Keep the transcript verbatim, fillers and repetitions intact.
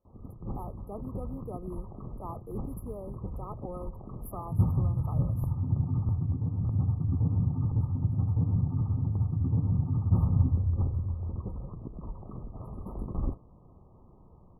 at w w w dot a p t a dot org slash coronavirus.